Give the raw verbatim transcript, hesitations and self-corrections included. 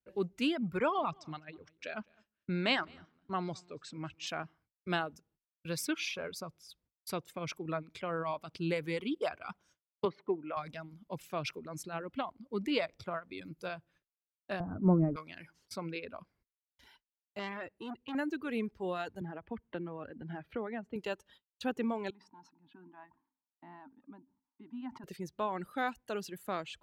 Och det är bra att man har gjort det. Men man måste också matcha med resurser så att, så att förskolan klarar av att leverera på skollagen och förskolans läroplan. Och det klarar vi ju inte eh, många gånger som det är idag. Eh, innan du går in på den här rapporten och den här frågan så tänkte jag att jag tror att det är många lyssnare som kanske undrar, eh, men vi vet ju att det finns barnskötare och så är det försk-